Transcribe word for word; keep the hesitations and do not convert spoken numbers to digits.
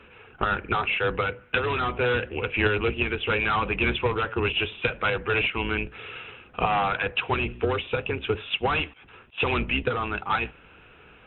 or not sure, but everyone out there, if you're looking at this right now, the Guinness World Record was just set by a British woman uh, at twenty-four seconds with swipe. Someone beat that on the iPhone.